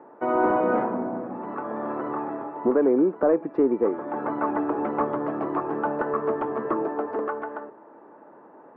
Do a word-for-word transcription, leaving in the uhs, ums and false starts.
முதலில் தலைப்புச் செய்திகள்.